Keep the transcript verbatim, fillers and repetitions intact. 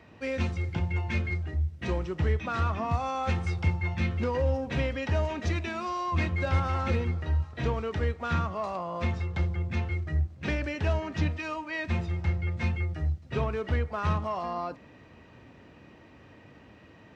Don't you break my heart. No, baby, don't you do it, darling. Don't you break my heart. Baby, don't you do it. Don't you break my heart.